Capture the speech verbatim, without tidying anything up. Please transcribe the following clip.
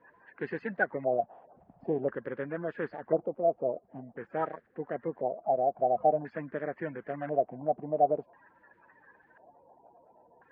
que se sienta cómoda. Sí, lo que pretendemos es a corto plazo empezar poco a poco a trabajar en esa integración de tal manera que en una primera versión